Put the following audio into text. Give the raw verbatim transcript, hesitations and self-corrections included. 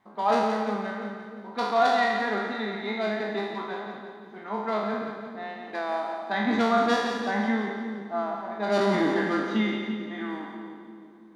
Call చేస్తూ ఉన్నాడు. ఒక్క కాల్ చేయండి సార్, వచ్చి నేను ఏం కావాలంటే చేసుకుంటాను. So no problem. And thank you so much sir. Thank you Anitha గారు, మీరు ఇక్కడికి వచ్చి